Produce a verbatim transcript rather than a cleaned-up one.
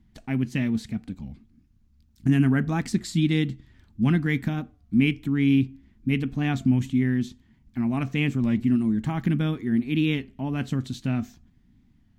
I would say I was skeptical. And then the Red Blacks succeeded, won a Grey Cup, made three, made the playoffs most years, and a lot of fans were like, you don't know what you're talking about, you're an idiot, all that sorts of stuff.